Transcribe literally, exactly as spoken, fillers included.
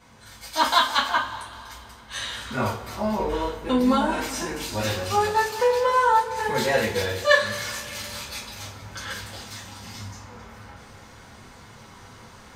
No. Oh, tomates. Whatever. Oh, las tomates. Forget it, guys.